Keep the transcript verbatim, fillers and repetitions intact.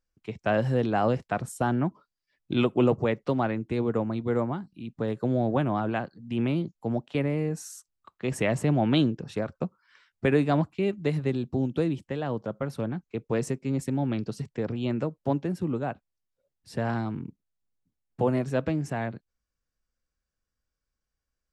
que está desde el lado de estar sano, lo, lo puede tomar entre broma y broma y puede como, bueno, habla, dime cómo quieres que sea ese momento, ¿cierto? Pero digamos que desde el punto de vista de la otra persona, que puede ser que en ese momento se esté riendo, ponte en su lugar. O sea, ponerse a pensar